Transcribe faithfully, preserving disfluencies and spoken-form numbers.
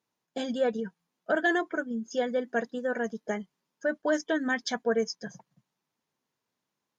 El diario, órgano provincial del Partido Radical, fue puesto en marcha por estos.